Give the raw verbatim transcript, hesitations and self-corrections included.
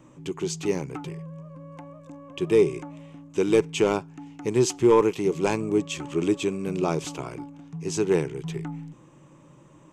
to Christianity. Today, the Lepcha, in his purity of language, religion and lifestyle, is a rarity.